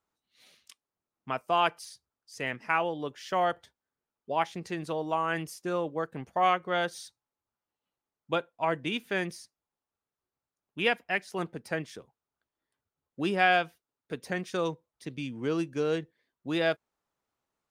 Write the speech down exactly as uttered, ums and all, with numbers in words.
My thoughts, Sam Howell looks sharp. Washington's O-line still work in progress. But our defense, we have excellent potential. We have potential to be really good. We have